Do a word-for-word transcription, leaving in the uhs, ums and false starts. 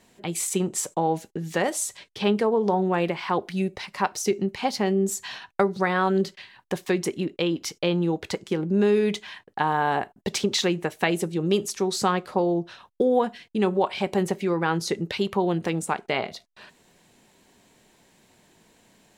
A sense of this can go a long way to help you pick up certain patterns around the foods that you eat in your particular mood, uh, potentially the phase of your menstrual cycle, or, you know, what happens if you're around certain people and things like that.